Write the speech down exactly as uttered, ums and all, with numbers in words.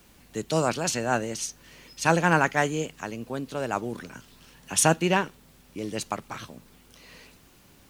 de todas las edades salgan a la calle al encuentro de la burla, la sátira y el desparpajo.